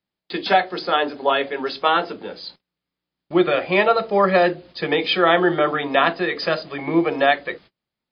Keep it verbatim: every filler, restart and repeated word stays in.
to check for signs of life and responsiveness. With a hand on the forehead to make sure I'm remembering not to excessively move a neck that